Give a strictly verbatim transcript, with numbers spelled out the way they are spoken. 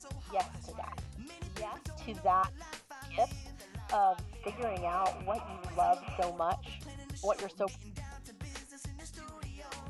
yes to that. Yes to that gift of figuring out what you love so much, what you're so